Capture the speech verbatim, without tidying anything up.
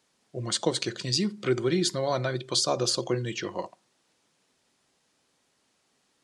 У московських князів при дворі існувала навіть посада сокольничого